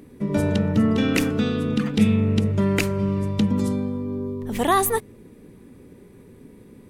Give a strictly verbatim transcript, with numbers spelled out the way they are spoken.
В разных